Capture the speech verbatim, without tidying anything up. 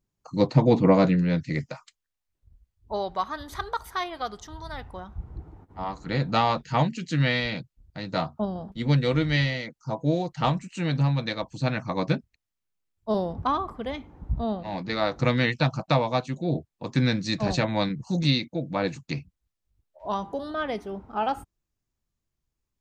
그거 타고 돌아다니면 되겠다. 어, 막 한 삼 박 사 일 가도 충분할 거야. 아, 그래? 나 다음 주쯤에, 아니다. 어, 이번 여름에 가고 다음 주쯤에도 한번 내가 부산을 가거든? 어. 아, 그래? 어, 어, 내가 그러면 일단 갔다 와가지고 어땠는지 다시 어. 한번 후기 꼭 말해줄게. 아, 꼭 말해줘. 알았어.